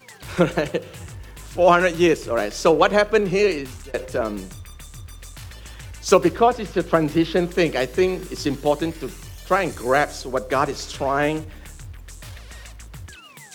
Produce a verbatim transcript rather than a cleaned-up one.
Right? four hundred years, all right. So what happened here is that, um, so because it's a transition thing, I think it's important to try and grasp what God is trying